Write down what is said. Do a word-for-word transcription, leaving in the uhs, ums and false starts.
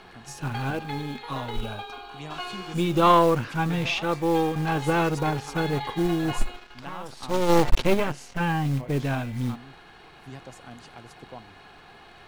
سحر می آید. بیدار همه شب و نظر بر سر کوه، تا صبح کی از سنگ به در می